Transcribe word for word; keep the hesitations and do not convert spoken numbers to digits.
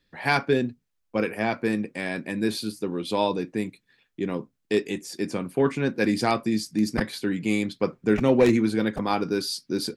happened, but it happened, and and this is the result. I think, you know, it, it's it's unfortunate that he's out these these next three games, but there's no way he was going to come out of this this